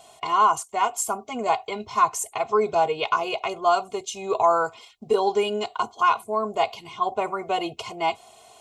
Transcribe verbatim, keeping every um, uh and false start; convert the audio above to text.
ask. That's something that impacts everybody. I, I love that you are building a platform that can help everybody connect